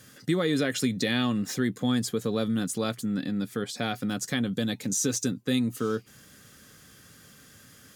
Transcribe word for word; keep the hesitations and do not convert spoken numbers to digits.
B Y U is actually down three points with eleven minutes left in the in the first half, and that's kind of been a consistent thing for